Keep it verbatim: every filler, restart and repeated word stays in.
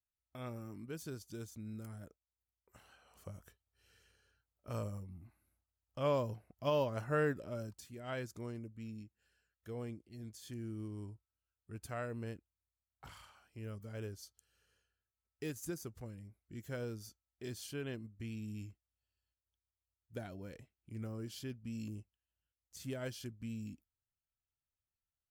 Um, this is just not, fuck. Um, oh, oh, I heard uh, T I is going to be going into retirement. You know, that is, it's disappointing because it shouldn't be that way. You know, it should be, T I should be